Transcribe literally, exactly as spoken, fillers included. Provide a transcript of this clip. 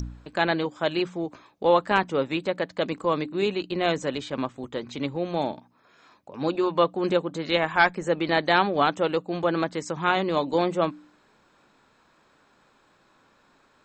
kana ni uhalifu wa wakati wa vita katika mikoa miwili inayozalisha mafuta nchini humo. Kwa mujibu wa makundi ya kutetea haki za binadamu, watu waliokumbwa na mateso hayo ni wagonjwa